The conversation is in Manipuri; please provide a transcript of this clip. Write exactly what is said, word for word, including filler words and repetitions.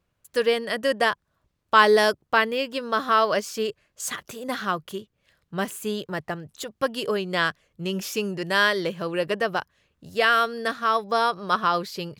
ꯔꯦꯁꯇꯣꯔꯦꯟꯠ ꯑꯗꯨꯗ ꯄꯂꯛ ꯄꯅꯤꯔꯒꯤ ꯃꯍꯥꯎ ꯑꯁꯤ ꯁꯥꯊꯤꯅ ꯍꯥꯎꯈꯤ꯫ ꯃꯁꯤ ꯃꯇꯝ ꯆꯨꯞꯄꯒꯤ ꯑꯣꯏꯅ ꯅꯤꯡꯁꯤꯡꯗꯨꯅ ꯂꯩꯍꯧꯔꯒꯗꯕ ꯌꯥꯝꯅ ꯍꯥꯎꯕ ꯃꯍꯥꯎꯁꯤꯡ